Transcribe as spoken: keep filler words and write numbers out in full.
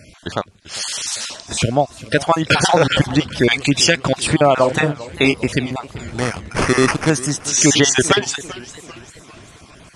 Sûrement. quatre-vingt-dix pour cent du public éclipsien quand tu es à l'antenne est, est féminin. Merde. C'est toutes les statistiques que j'ai.